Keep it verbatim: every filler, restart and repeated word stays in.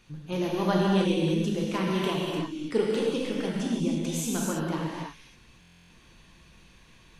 È la nuova linea di alimenti per cani e gatti, crocchette e croccantini di altissima qualità.